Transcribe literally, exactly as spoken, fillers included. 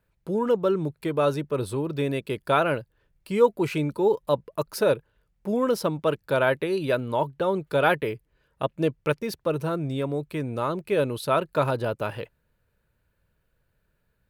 पूर्ण बल मुक्केबाजी पर जोर देने के कारण, कीयोकुशिन को अब अक्सर पूर्ण संपर्क कराटे या नॉकडाउन कराटे, अपने प्रतिस्पर्धा नियमों के नाम के अनुसार कहा जाता है।